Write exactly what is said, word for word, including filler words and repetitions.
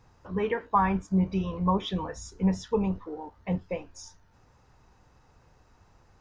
later finds Nadine motionless in a swimming pool and faints.